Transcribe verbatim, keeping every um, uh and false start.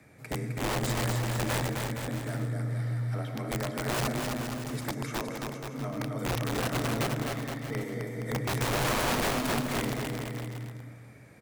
que, que se enfrentan a las movidas de este curso. No, no podemos olvidar eh, el